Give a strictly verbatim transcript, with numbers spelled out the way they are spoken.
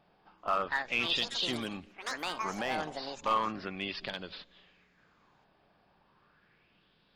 of uh, ancient human remains, remains bones, and bones and these kind of